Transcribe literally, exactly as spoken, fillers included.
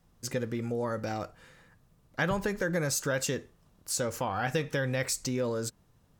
is going to be more about, I don't think they're going to stretch it so far. I think their next deal is